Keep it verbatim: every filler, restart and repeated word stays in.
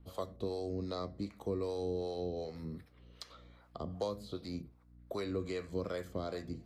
Ho fatto un piccolo um, abbozzo di quello che vorrei fare di